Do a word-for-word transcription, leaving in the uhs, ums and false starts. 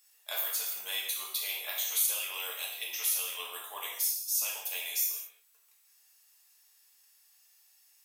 Efforts have been made to obtain extracellular and intracellular recordings simultaneously.